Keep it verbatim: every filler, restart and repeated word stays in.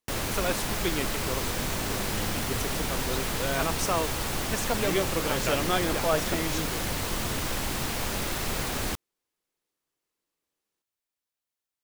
celé skupině těch dorostů. Věci, co tam byly. A napsal, dneska měl video program. I'm not gonna apply change.